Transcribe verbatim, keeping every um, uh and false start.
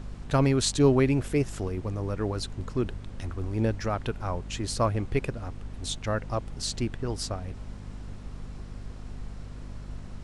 Tommy was still waiting faithfully when the letter was concluded, and when Lena dropped it out, she saw him pick it up and start up the steep hillside.